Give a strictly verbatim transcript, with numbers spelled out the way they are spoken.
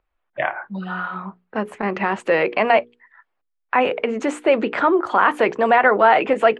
Yeah. Wow, that's fantastic. And I I just, they become classics no matter what. Because like